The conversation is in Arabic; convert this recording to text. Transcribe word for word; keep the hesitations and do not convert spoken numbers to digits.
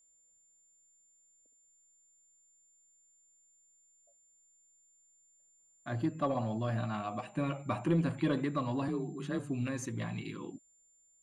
اكيد طبعا والله، انا بحترم بحترم تفكيرك جدا والله، وشايفه مناسب يعني.